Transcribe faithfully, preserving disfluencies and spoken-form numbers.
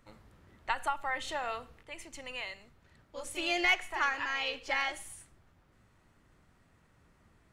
That's all for our show. Thanks for tuning in. We'll see you next time, I H S.